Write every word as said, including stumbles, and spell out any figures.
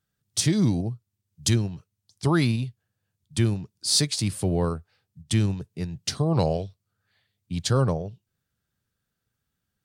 two, Doom three, Doom sixty-four, Doom Eternal, Eternal,